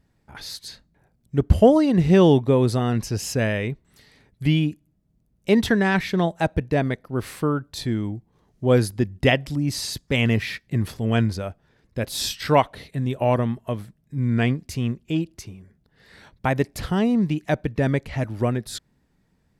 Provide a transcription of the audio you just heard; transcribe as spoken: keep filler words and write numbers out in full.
Napoleon Hill goes on to say, the international epidemic referred to was the deadly Spanish influenza that struck in the autumn of nineteen eighteen. By the time the epidemic had run its